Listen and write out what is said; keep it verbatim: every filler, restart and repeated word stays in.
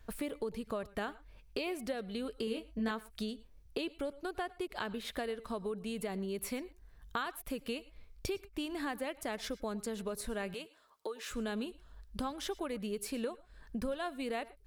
গ্রাফের অধিকর্তা S W A নাফকি এই প্রত্নতাত্ত্বিক আবিষ্কারের খবর দিয়ে জানিয়েছেন, আজ থেকে ঠিক তিন হাজার চারশো পঞ্চাশ বছর আগে ওই সুনামি ধ্বংস করে দিয়েছিল ধোলাভিরার